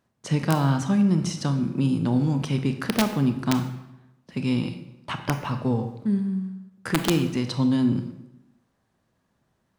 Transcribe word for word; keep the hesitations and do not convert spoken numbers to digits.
제가 서 있는 지점이 너무 갭이 크다 보니까 되게 답답하고 음. 그게 이제 저는